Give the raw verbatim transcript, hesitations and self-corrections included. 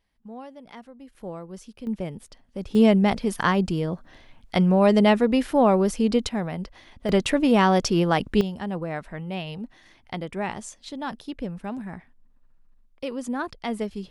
More than ever before was he convinced that he had met his ideal, and more than ever before was he determined that a triviality like being unaware of her name and address should not keep him from her. It was not as if he